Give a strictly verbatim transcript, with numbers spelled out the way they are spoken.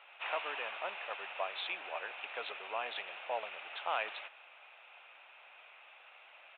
covered and uncovered by seawater because of the rising and falling of the tides,